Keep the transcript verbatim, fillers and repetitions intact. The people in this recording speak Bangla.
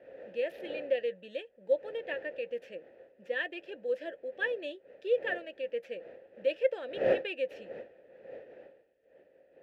গ্যাস সিলিন্ডারের বিলে গোপনে টাকা কেটেছে, যা দেখে বোঝার উপায় নেই কী কারণে কেটেছে। দেখে তো আমি ক্ষেপে গেছি।